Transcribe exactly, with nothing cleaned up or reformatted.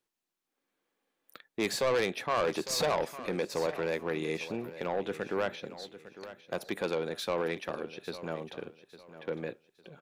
The accelerating charge itself emits electromagnetic radiation in all different directions. That's because of an accelerating charge is known to, to emit